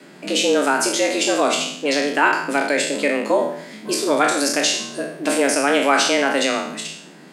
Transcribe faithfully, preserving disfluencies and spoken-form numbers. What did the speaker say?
jakiejś innowacji czy jakiejś nowości. Jeżeli tak, warto iść w tym kierunku i spróbować uzyskać dofinansowanie właśnie na tę działalność.